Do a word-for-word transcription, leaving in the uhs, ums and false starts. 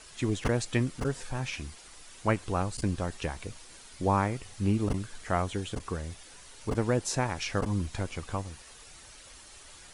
She was dressed in Earth fashion, white blouse and dark jacket, wide, knee-length trousers of gray, with a red sash her only touch of color.